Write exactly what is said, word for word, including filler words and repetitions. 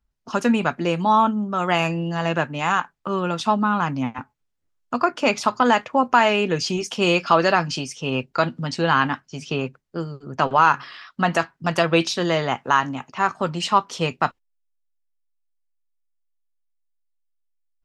เขาจะมีแบบเลมอนเมอแรงอะไรแบบเนี้ยเออเราชอบมากร้านเนี้ยแล้วก็เค้กช็อกโกแลตทั่วไปหรือชีสเค้กเขาจะดังชีสเค้กก็เหมันชื่อร้านอะชีสเค้กเออแต่ว่ามันจะมันจะ rich เลยแหละร้านเนี่ยถ้าคนที่ชอบเค้กแบบ